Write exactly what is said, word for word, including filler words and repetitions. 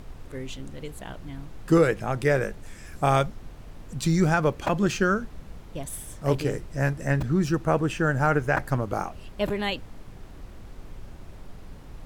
version that is out now. Good, I'll get it. Uh, do you have a publisher? Yes. Okay, and and who's your publisher, and how did that come about? Evernight